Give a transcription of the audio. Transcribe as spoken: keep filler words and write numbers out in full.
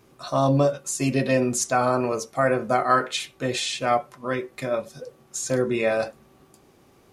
Hum, seated in Stan, was part of the Archbishopric of Serbia.